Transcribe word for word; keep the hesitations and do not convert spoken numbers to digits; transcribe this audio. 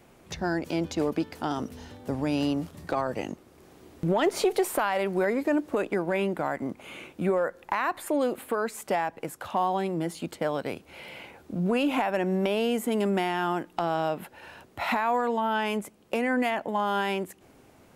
turn into or become the rain garden. Once you've decided where you're going to put your rain garden, your absolute first step is calling Miss Utility. We have an amazing amount of power lines, internet lines,